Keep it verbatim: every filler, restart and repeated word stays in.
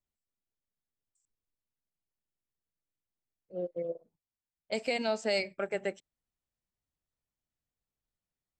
Eh, es que no sé, porque te